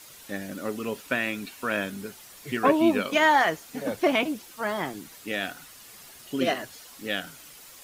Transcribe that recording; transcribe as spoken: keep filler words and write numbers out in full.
and our little fanged friend, Hirohito. Oh, yes, the yes. fanged friend. Yeah. Please. Yes. Yeah.